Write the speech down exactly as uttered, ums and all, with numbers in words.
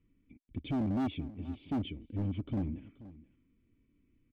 Determination is essential in overcoming them.